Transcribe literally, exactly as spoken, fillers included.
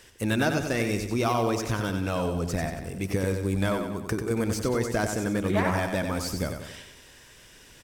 And another thing is we always kind of know what's happening because we know when the story starts in the middle, you don't have that much to go.